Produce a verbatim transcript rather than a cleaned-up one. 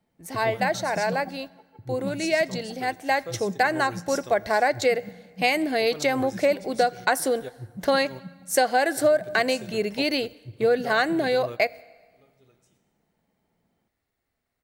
झाल्डा शारा लागीं पुरुलिया जिल्ह्यांतल्या छोटा नागपूर पठाराचेर हे न्हंयेचें मुखेल उदक आसून थंय सहरझोर आनी गिरगिरी ह्यो ल्हान न्हंयो एक